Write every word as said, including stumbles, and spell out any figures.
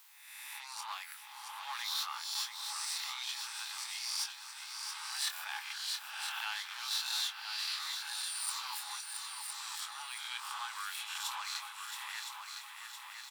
Things like warning signs, age, risk factors, diagnosis, treatment, and so forth. It's a really good primer if you just like to hit, like to hit, hit.